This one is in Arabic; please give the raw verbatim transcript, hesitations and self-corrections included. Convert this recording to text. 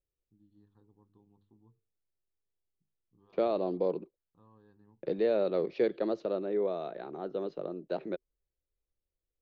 دي حاجة برضو مطلوبة. ب- فعلا برضه. اه يعني ممكن اللي هي لو شركة مثلا، ايوه يعني عايزة مثلا تحمل